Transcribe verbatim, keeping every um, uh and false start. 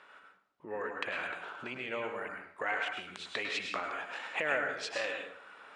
roared Tad, leaning over and grasping Stacy by the hair of his head.